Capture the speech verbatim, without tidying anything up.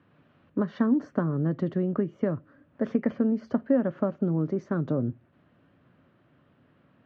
Mae siawns da nad ydw i'n gweithio, felly gallwn ni stopio ar y ffordd nôl dydd Sadwrn.